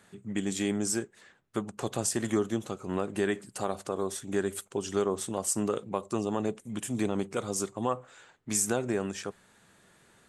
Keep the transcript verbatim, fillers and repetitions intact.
bileceğimizi ve bu potansiyeli gördüğüm takımlar, gerek taraftar olsun gerek futbolcular olsun, aslında baktığın zaman hep bütün dinamikler hazır ama biz nerede yanlış yaptık?